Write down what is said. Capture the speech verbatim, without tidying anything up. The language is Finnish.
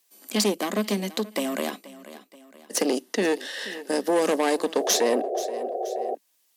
Ja siitä on rakennettu teoria. Se liittyy vuorovaikutukseen.